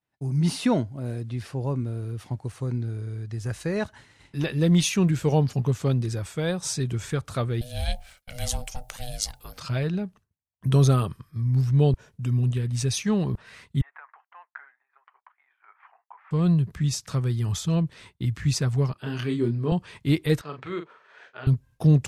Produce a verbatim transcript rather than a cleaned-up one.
aux missions euh, du Forum euh, francophone euh, des affaires. La, la mission du Forum francophone des affaires, c'est de faire travailler les entreprises entre elles dans un mouvement de mondialisation. Il est important que les entreprises francophones puissent travailler ensemble et puissent avoir un rayonnement et être un peu un contre